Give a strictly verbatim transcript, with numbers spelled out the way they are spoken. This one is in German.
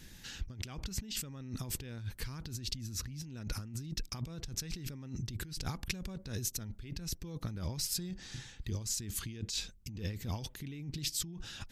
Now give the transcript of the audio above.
Man glaubt es nicht, wenn man auf der Karte sich dieses Riesenland ansieht, aber tatsächlich, wenn man die Küste abklappert, da ist Sankt Petersburg an der Ostsee. Die Ostsee friert in der Ecke auch gelegentlich zu.